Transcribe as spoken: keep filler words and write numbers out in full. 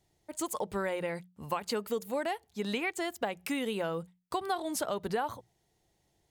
tot operator. Wat je ook wilt worden, je leert het bij Curio. Kom naar onze open dag